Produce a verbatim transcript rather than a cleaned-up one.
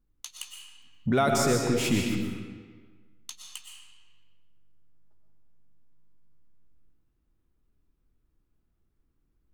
Black circle shape.